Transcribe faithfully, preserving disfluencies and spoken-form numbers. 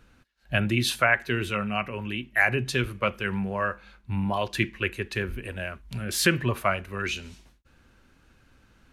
And these factors are not only additive, but they're more multiplicative in a, a simplified version.